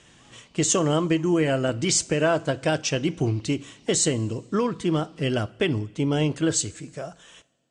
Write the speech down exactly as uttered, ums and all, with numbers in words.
che sono ambedue alla disperata caccia di punti, essendo l'ultima e la penultima in classifica.